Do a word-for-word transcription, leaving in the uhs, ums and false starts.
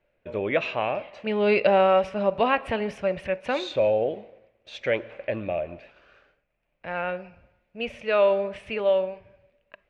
With all your heart, miluj uh, svojho Boha celým svojim srdcom, soul, strength and mind. Uh, mysľou, silou